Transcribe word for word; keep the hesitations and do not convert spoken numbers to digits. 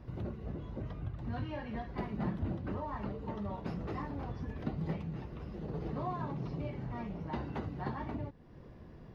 乗り降りの際はドア横のボタンを押してください。ドアを閉める際には周りの